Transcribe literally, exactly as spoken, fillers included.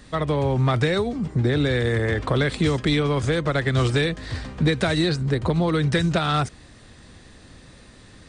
Eduardo Mateu, del eh, Colegio Pío doce, para que nos dé detalles de cómo lo intenta hacer.